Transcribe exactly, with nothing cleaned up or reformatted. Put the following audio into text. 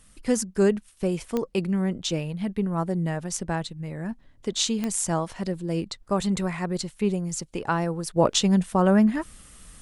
because good, faithful, ignorant Jane had been rather nervous about Amira, that she herself had of late got into a habit of feeling as if the ayah was watching and following her?